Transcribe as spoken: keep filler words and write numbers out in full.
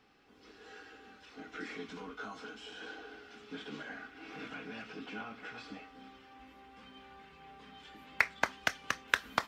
I appreciate the vote of confidence, Mister Mayor. You're the right man for the job, trust me.